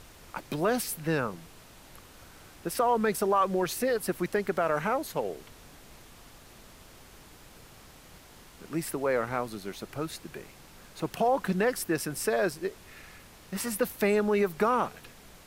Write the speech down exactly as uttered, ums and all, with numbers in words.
I bless them. This all makes a lot more sense if we think about our household. At least the way our houses are supposed to be. So Paul connects this and says, this is the family of God.